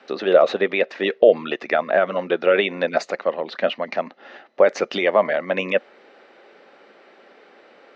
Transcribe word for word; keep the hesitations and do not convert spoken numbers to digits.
och så vidare. Alltså det vet vi om lite grann. Även om det drar in i nästa kvartal så kanske man kan på ett sätt leva med. Men inget